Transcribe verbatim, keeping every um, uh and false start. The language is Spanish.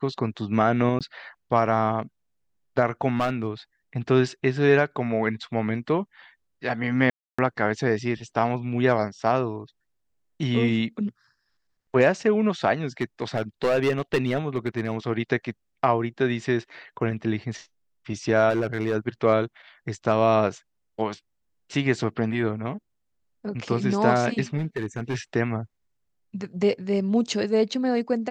específicos con tus manos para dar comandos. Entonces, eso era como en su momento, y a mí me dio la cabeza de decir, estábamos muy avanzados. Uf, Y fue hace unos años que, o sea, todavía no teníamos lo que teníamos ahorita, que ahorita dices, con la inteligencia artificial, la realidad virtual, estabas, pues, sigues sorprendido, ¿no? ok, Entonces no, está, es sí. muy interesante ese tema. De, de, de mucho. De hecho, me doy cuenta